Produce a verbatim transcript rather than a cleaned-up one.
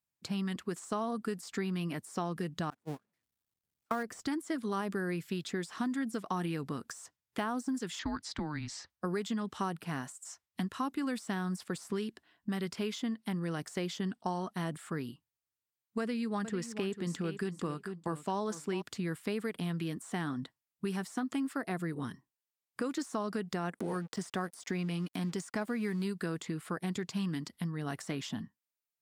Entertainment with Saul Good streaming at saul good dot org. Our extensive library features hundreds of audiobooks, thousands of short stories, original podcasts, and popular sounds for sleep, meditation, and relaxation, all ad-free. Whether you want Whether to escape want to into escape a good into book a good or fall asleep or to your favorite ambient sound, we have something for everyone. Go to saul good dot org to start streaming and discover your new go-to for entertainment and relaxation.